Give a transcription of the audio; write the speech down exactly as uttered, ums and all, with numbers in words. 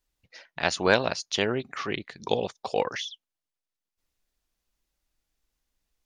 as well as Cherry Creek Golf Course.